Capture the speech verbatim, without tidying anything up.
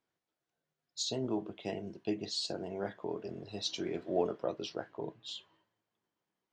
The single became the biggest selling record in the history of Warner Brothers Records.